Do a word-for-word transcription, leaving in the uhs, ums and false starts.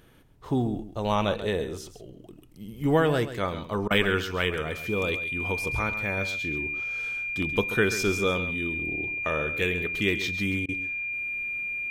who Alana is. You are like um, a writer's writer. I feel like you host a podcast, you do book criticism, you are getting a P H D.